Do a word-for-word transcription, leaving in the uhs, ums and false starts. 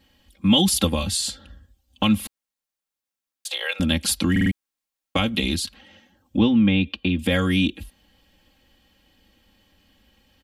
most of us, unfortunately, in the next three, five days, will make a very